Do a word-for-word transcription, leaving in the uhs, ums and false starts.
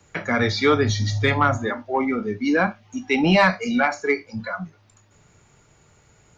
careció de sistemas de apoyo de vida y tenía el lastre en cambio.